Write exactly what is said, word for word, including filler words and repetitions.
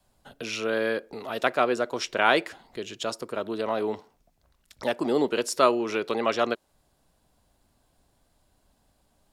že aj taká vec ako štrajk, keďže častokrát ľudia majú nejakú milnú predstavu, že to nemá žiadne